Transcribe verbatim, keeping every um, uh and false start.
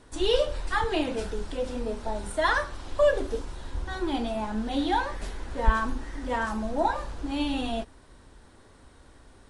അമ്മയുടെ ടിക്കറ്റിന്റെ പൈസ കൊടുത്തു. അങ്ങനെ അമ്മയും രാമുവും